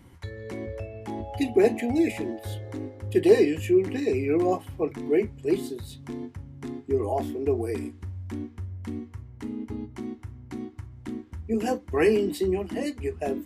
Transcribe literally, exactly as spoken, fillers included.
Congratulations! Today is your day. You're off for great places. You're off and away. You have brains in your head. You have